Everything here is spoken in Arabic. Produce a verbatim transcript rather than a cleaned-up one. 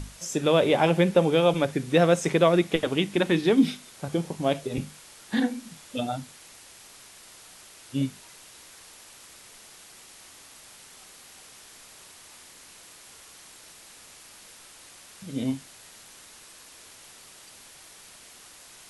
بس اللي هو ايه، عارف انت مجرد ما تديها بس كده عقد الكبريت كده في الجيم هتنفخ معاك تاني. ف- مم. مم.